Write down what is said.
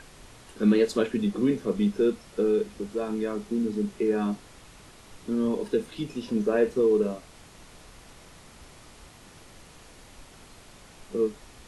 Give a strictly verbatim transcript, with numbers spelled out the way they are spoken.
Wenn man jetzt zum Beispiel die Grünen verbietet, äh, ich würde sagen, ja, Grüne sind eher äh, auf der friedlichen Seite oder äh,